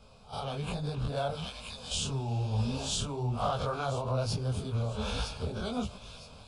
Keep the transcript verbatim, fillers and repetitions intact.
a la Virgen del Pilar su, su patronado, por así decirlo. Entonces nos